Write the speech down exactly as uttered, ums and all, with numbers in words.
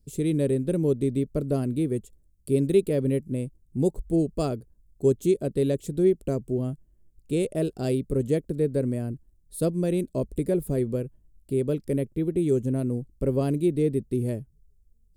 ਸ਼੍ਰੀ ਨਰਿੰਦਰ ਮੋਦੀ ਦੀ ਪ੍ਰਧਾਨਗੀ ਵਿੱਚ ਕੇਂਦਰੀ ਕੈਬਨਿਟ ਨੇ ਮੁੱਖ ਭੂ ਭਾਗ ਕੋਚੀ ਅਤੇ ਲਕਸ਼ਦ੍ਵੀਪ ਟਾਪੂਆਂ ਕੇ ਐੱਲ ਆਈ ਪ੍ਰੋਜੈਕਟ ਦੇ ਦਰਮਿਆਨ submarine optical fibre cable connectivity ਯੋਜਨਾ ਨੂੰ ਪ੍ਰਵਾਨਗੀ ਦੇ ਦਿੱਤੀ ਹੈ।